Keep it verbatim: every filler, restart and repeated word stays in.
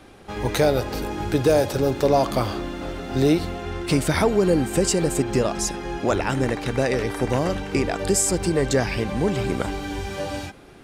وكانت بداية الانطلاقة لي. كيف حول الفشل في الدراسة والعمل كبائع خضار إلى قصة نجاح ملهمة.